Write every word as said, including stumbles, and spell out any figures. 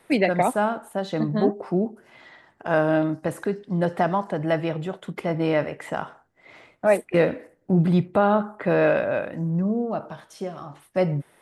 Oui, Comme d'accord. ça, ça j'aime Mmh mh. beaucoup, heu, parce que notamment tu as de la verdure toute l'année avec ça. Parce Oui. que oublie pas que nous, à partir en fait